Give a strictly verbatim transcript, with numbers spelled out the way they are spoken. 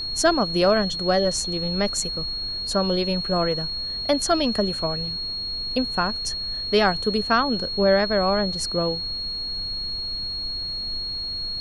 Some of the orange dwellers live in Mexico, some live in Florida, and some in California. In fact, they are to be found wherever oranges grow.